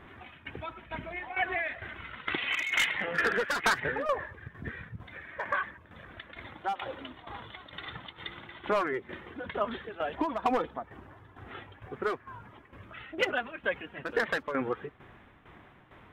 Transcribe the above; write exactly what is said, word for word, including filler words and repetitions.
Dawaj. Co mi? No to wyciążaj. Kurwa, hamuj spadł. Ustrów. Nie, no, puszczaj, Krystian. No cieszaj powiem włosy.